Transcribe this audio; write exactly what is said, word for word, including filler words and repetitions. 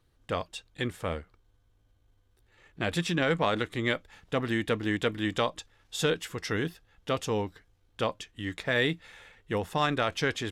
dot info. Now, did you know by looking up w w w dot search for truth dot org dot u k you'll find our church's